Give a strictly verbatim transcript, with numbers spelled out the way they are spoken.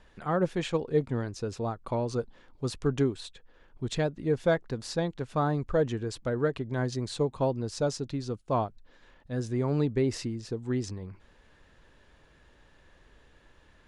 Artificial ignorance, as Locke calls it, was produced, which had the effect of sanctifying prejudice by recognizing so-called necessities of thought as the only bases of reasoning.